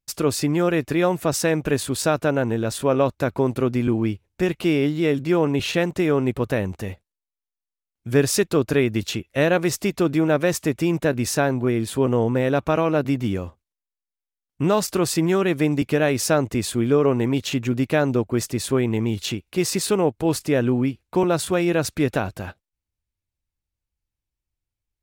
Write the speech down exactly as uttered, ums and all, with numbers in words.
Nostro Signore trionfa sempre su Satana nella sua lotta contro di lui, perché egli è il Dio onnisciente e onnipotente. Versetto tredici. Era vestito di una veste tinta di sangue e il suo nome è la parola di Dio. Nostro Signore vendicherà i santi sui loro nemici giudicando questi suoi nemici, che si sono opposti a Lui, con la sua ira spietata.